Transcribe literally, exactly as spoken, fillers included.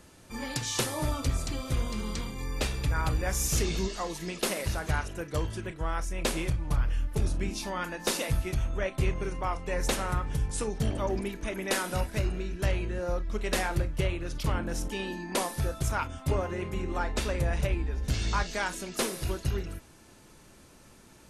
Make sure it's good. Now let's see who owes me cash. I got to go to the grind and get mine. Fools be trying to check it, wreck it, but it's about that time. So who owe me, pay me now, don't pay me later. Crooked alligators trying to scheme off the top. Well, they be like player haters. I got some two for three.